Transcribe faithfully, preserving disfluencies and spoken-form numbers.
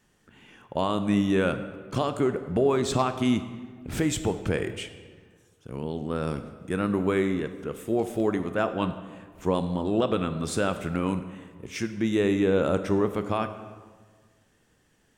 on the uh, Concord Boys Hockey Facebook page. So we'll uh, get underway at uh, four forty with that one from Lebanon this afternoon. It should be a, uh, a terrific hockey